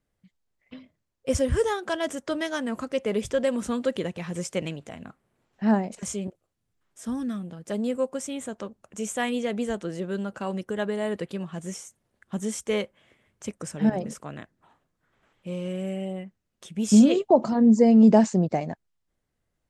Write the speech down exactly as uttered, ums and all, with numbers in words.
え、それ普段からずっとメガネをかけてる人でもその時だけ外してねみたいなはい。写真。そうなんだ。じゃあ入国審査と実際にじゃあビザと自分の顔見比べられる時も外し、外してチェックされるんではい。すかね。へえ、厳しい。耳も完全に出すみたいな。